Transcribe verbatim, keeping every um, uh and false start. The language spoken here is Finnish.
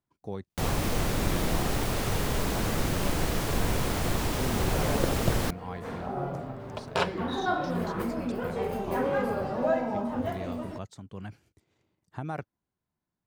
koittaa aikana. Kun katson tuonne hämär